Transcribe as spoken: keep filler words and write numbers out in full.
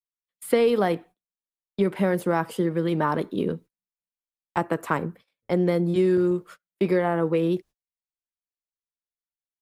say like your parents were actually really mad at you at that time, and then you figured out a way